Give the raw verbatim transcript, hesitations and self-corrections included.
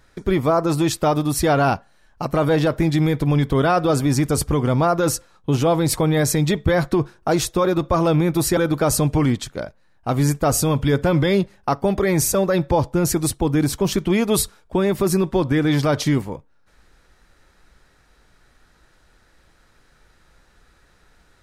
privadas do estado do Ceará. Através de atendimento monitorado, as visitas programadas, os jovens conhecem de perto a história do Parlamento Ceará Educação Política. A visitação amplia também a compreensão da importância dos poderes constituídos, com ênfase no poder legislativo.